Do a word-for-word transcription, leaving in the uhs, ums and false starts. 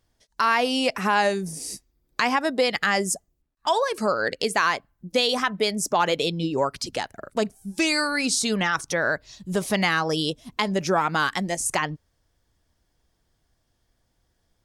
I have, I haven't been as, all I've heard is that they have been spotted in New York together, like very soon after the finale and the drama and the scandal.